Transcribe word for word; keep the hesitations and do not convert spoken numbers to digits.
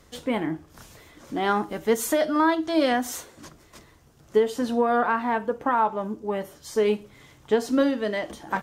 spinner. Now, if it's sitting like this, this is where I have the problem with, see, just moving it. I